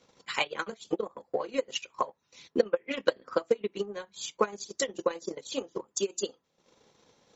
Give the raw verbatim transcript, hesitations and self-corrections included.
海洋的行动很活跃的时候，那么日本和菲律宾呢关系政治关系呢迅速接近。